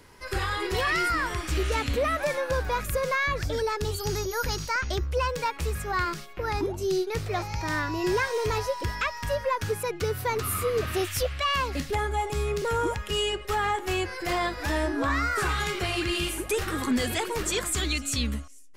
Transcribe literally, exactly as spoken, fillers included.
Il y a plein de nouveaux personnages. Et la maison de Loretta est pleine d'accessoires. Wendy, ne pleure pas. Les larmes magiques activent la poussette de Fancy. C'est super. Et plein d'animaux qui boivent et pleurent vraiment. Wow. Cry Babies. Découvre nos aventures sur YouTube.